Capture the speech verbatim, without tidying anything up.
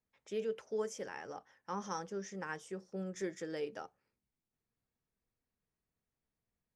直接就托起来了，然后好像就是拿去烘制之类的。